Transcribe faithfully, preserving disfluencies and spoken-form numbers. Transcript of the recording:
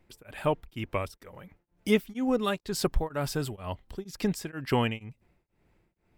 that help keep us going. If you would like to support us as well, please consider joining